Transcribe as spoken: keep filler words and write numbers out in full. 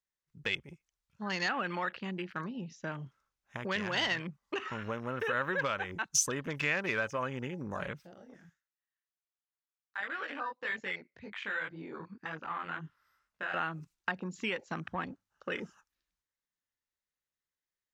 baby. Well, I know, and more candy for me, so Heck win-win. Yeah. Win-win for everybody. Sleep and candy, that's all you need in life. I tell you. I really hope there's a picture of you as Anna that um I can see at some point, please.